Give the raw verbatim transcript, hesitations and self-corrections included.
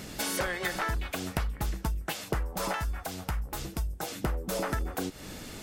Sing it.